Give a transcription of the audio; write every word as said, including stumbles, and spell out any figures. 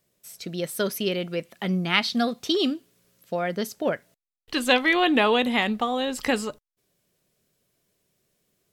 to be associated with a national team for the sport. Does everyone know what handball is? Because